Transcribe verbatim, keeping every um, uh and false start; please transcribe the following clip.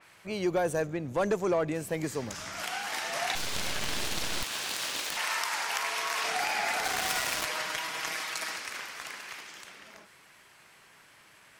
You guys have been wonderful audience. Thank you so much.